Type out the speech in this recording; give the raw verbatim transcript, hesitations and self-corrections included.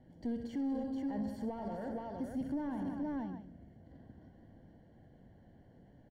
to chew and swallow is decline.